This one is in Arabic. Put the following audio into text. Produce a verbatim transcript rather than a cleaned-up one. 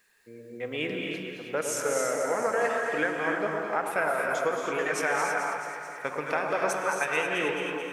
جميل. بس آه، وانا رايح الكليه النهارده، عارفه مشوار الكليه ساعه، فكنت قاعد بقى بسمع اغاني